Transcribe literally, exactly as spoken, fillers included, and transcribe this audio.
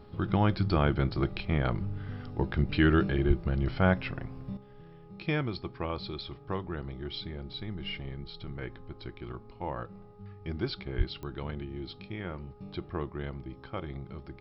we're going to dive into the C A M, or Computer-Aided Manufacturing. C A M is the process of programming your C N C machines to make a particular part. In this case, we're going to use C A M to program the cutting of the